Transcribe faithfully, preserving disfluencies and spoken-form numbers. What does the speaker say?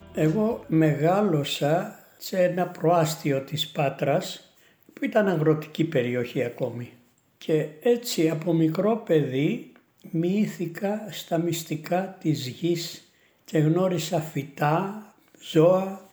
Εγώ μεγάλωσα σε ένα προάστιο της Πάτρας που ήταν αγροτική περιοχή ακόμη και έτσι από μικρό παιδί μοιήθηκα στα μυστικά της γης και γνώρισα φυτά, ζώα